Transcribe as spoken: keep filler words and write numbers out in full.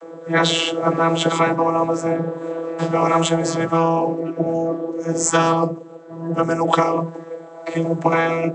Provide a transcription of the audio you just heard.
יש אדם שחי בעולם הזה, בעולם שמסביבו הוא זר ומנוכר, כי הוא פועל